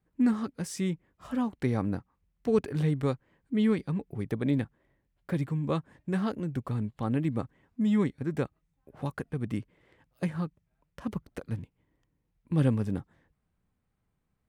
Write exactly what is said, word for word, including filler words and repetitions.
ꯅꯍꯥꯛ ꯑꯁꯤ ꯍꯔꯥꯎ ꯇꯌꯥꯝꯅ ꯄꯣꯠ ꯂꯩꯕ ꯃꯤꯑꯣꯏ ꯑꯃ ꯑꯣꯏꯗꯕꯅꯤꯅ, ꯀꯔꯤꯒꯨꯝꯕ ꯅꯍꯥꯛꯅ ꯗꯨꯀꯥꯟ ꯄꯥꯟꯅꯔꯤꯕ ꯃꯤꯑꯣꯏ ꯑꯗꯨꯗ ꯋꯥꯀꯠꯂꯕꯗꯤ ꯑꯩꯍꯥꯛ ꯊꯕꯛ ꯇꯠꯂꯅꯤ, ꯃꯔꯝ ꯑꯗꯨꯅ